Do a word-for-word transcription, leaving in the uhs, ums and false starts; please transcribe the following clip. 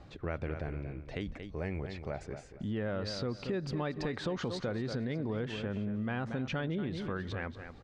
rather than take language classes. Yeah, so kids might take social studies and English and math and Chinese, for example.